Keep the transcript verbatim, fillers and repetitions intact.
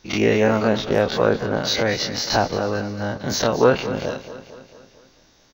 Yeah, you're not going to be able to open that Serrations tableau and, uh, and start working with it.